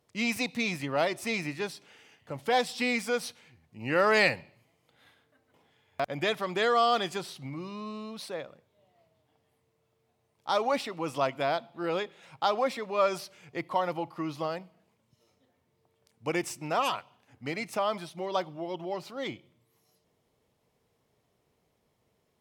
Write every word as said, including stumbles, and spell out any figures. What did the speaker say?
Easy peasy, right? It's easy. Just confess Jesus, you're in. And then from there on, it's just smooth sailing. I wish it was like that, really. I wish it was a Carnival Cruise Line. But it's not. Many times it's more like World War Three.